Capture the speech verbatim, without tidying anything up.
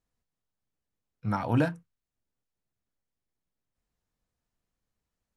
معقولة؟